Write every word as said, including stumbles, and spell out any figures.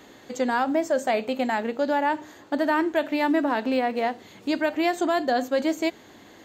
चुनाव में सोसाइटी के नागरिकों द्वारा मतदान प्रक्रिया में भाग लिया गया। ये प्रक्रिया सुबह दस बजे से